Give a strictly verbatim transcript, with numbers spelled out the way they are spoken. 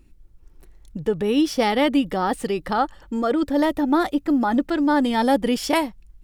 Dubai शैह्रै दी गास रेखा मरुथलै थमां इक मन भरमाने आह्‌ला द्रिश्श ऐ।